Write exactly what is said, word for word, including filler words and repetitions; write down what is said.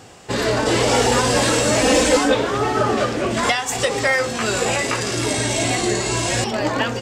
That's the curve move.